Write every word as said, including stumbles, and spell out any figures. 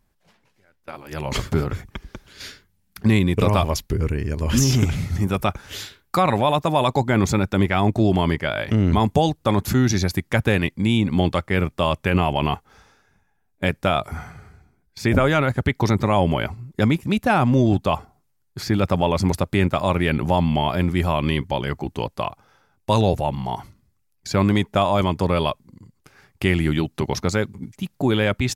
Täällä on jalossa pyörii. Niin, niin Rahvas tota, pyörii jalossa. Niin, niin tota, karvaalla tavalla kokenut sen, että mikä on kuumaa, mikä ei. Mm. Mä oon polttanut fyysisesti käteni niin monta kertaa tenavana, että siitä on jäänyt ehkä pikkusen traumoja. Ja mit, mitään muuta sillä tavalla semmoista pientä arjen vammaa en vihaa niin paljon kuin tuota palovammaa. Se on nimittäin aivan todella keljujuttu, koska se tikkuilee ja